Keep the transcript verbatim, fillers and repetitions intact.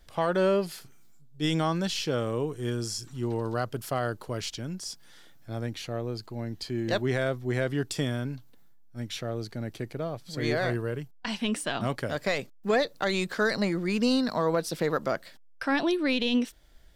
Part of being on the show is your rapid fire questions. And I think Sharla's going to, yep. we have we have your ten. I think Sharla's going to kick it off. So we are. Are you ready? I think so. Okay. Okay. What are you currently reading, or what's the favorite book? Currently reading